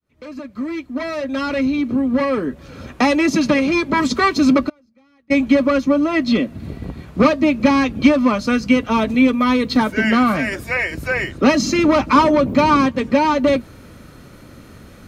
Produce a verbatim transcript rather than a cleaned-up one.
It's a Greek word, not a Hebrew word. And this is the Hebrew scriptures because God didn't give us religion. What did God give us? Let's get uh, Nehemiah chapter say, nine. Say, say, say. Let's see what our God, the God that